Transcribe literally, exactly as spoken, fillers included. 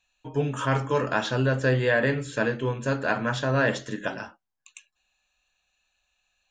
Punk hardcore asaldatzailearen zaletuontzat arnasa da Estricala.